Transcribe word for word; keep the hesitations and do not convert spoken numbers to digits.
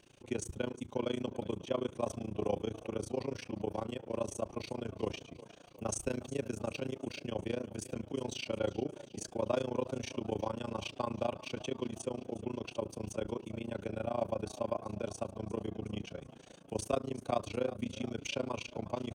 orkiestrę i kolejno pododdziały klas mundurowych, które złożą ślubowanie oraz zaproszonych gości. Następnie wyznaczeni uczniowie występują z szeregu i składają rotę ślubowania na sztandar trzeciego Liceum Ogólnokształcącego imienia generała Władysława Andersa w Dąbrowie Górniczej. W ostatnim kadrze widzimy przemarsz kompanii